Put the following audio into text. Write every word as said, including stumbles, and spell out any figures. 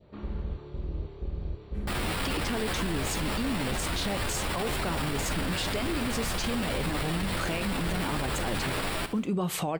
Digitale Tools wie E-Mails, Chats, Aufgabenlisten und ständige Systemerinnerungen prägen unseren Arbeitsalltag und überfordern